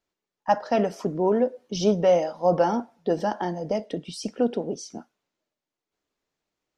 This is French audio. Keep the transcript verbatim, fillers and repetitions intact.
Après le football, Gilbert Robin devint un adepte du cyclotourisme.